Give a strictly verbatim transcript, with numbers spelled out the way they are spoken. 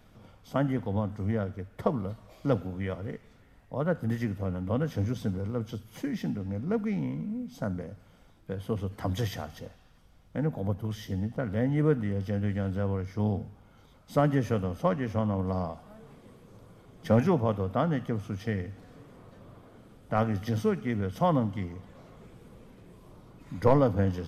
산지 고방 주야게 탑了 럽고야래 어다 진지게 더는 너는 전주스면 럽지 수신동에 럽긴 삼배 소소 탐지샤제 아니 고모도 신이다 렌이버디에 전도장 잡으쇼 산지셔도 서지셔나라 전주파도 단내 접수체 다기 지소집에 선언기 졸라 벤지